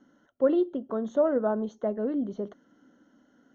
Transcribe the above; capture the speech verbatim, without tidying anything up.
Poliitik on solvamistega üldiselt